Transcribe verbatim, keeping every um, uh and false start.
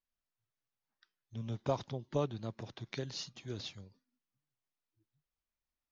Nous ne partons pas de n'importe quelle situation.